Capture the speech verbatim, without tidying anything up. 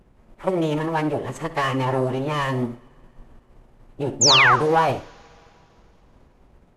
พรุ่งนี้มันวันหยุดราชการเนี่ยรู้หรือยังหยุดยาวด้วย